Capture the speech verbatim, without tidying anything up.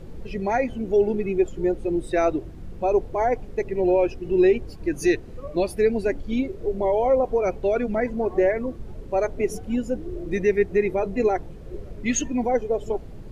de mais um volume de investimentos anunciado para o Parque Tecnológico do Leite, quer dizer, nós teremos aqui o maior laboratório mais moderno para a pesquisa de derivado de lácteo. Isso que não vai ajudar só